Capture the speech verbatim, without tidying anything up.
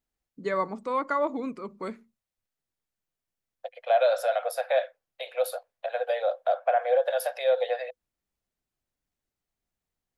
Llevamos todo a cabo juntos, pues. Es que claro, o sea, una cosa es que, incluso, es lo que te digo, ah, para mí hubiera tenido sentido que ellos